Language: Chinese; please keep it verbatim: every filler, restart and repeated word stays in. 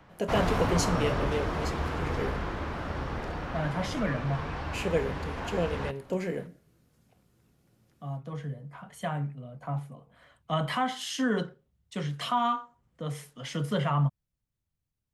但但这个跟性别和没有关系，就是个人。嗯，他是个人吗？是个人，对，这里面都是人。啊，都是人。他下雨了，他死了。呃，他是就是他的死是自杀吗？